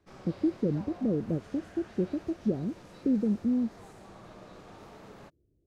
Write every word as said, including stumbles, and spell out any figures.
và quyết định bắt đầu đọc các sách của các tác giả Stephen A.